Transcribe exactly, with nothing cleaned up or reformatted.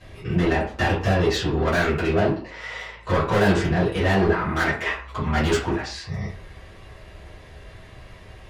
de la tarta de su gran rival. Coca-Cola al final era la marca, con mayúsculas. ¿eh?